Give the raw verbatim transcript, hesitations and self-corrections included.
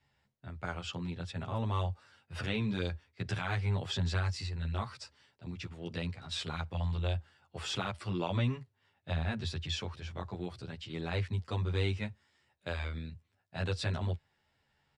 En parasomnie, dat zijn allemaal vreemde gedragingen of sensaties in de nacht. Dan moet je bijvoorbeeld denken aan slaapwandelen of slaapverlamming. Uh, dus dat je 's ochtends wakker wordt en dat je je lijf niet kan bewegen. Um, uh, dat zijn allemaal